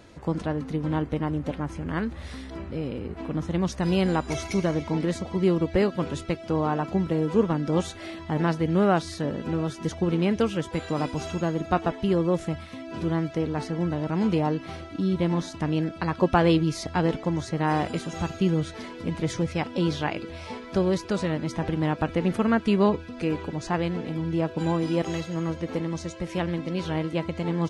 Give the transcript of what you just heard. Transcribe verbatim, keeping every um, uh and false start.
contra el Tribunal Penal Internacional. Eh, conoceremos también la postura del Congreso Judío Europeo con respecto a la cumbre de Durban dos, además de nuevas, eh, nuevos descubrimientos respecto a la postura del Papa Pío doce durante la Segunda Guerra Mundial. Y iremos también a la Copa Davis a ver cómo serán esos partidos entre Suecia e Israel. Todo esto será en esta primera parte del informativo, que, como saben, en un día como hoy, viernes, no nos detenemos especialmente en Israel, ya que tenemos